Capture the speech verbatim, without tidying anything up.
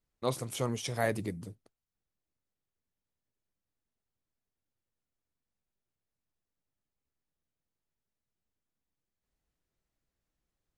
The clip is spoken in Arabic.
اصلا في شرم الشيخ عادي جدا.